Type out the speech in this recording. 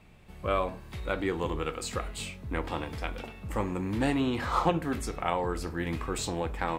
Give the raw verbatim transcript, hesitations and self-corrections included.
Well, that'd be a little bit of a stretch, no pun intended. From the many hundreds of hours of reading personal accounts